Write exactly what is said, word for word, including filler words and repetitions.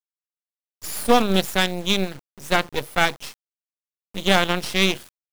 سم سنگین زد به فک. دیگه الان شیخ